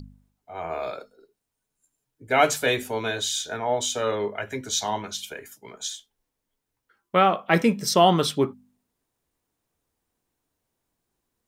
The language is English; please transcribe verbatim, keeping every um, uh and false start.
uh, God's faithfulness and also, I think, the psalmist's faithfulness? Well, I think the psalmist would